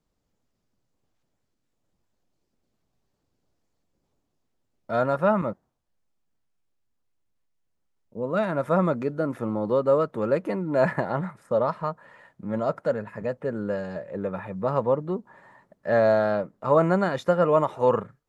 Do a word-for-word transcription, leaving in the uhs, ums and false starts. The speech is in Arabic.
انا فاهمك. والله انا فاهمك جدا في الموضوع دوت، ولكن انا بصراحة من اكتر الحاجات اللي, اللي بحبها برضو، آه هو ان انا اشتغل وانا حر.